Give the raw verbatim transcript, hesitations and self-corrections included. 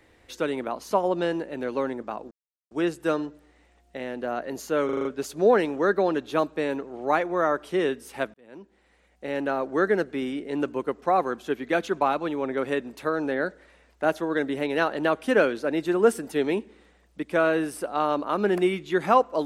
studying about Solomon, and they're learning about wisdom. And uh, and so this morning, we're going to jump in right where our kids have been, and uh, we're going to be in the book of Proverbs. So if you've got your Bible and you want to go ahead and turn there, that's where we're going to be hanging out. And now, kiddos, I need you to listen to me, because um, I'm going to need your help a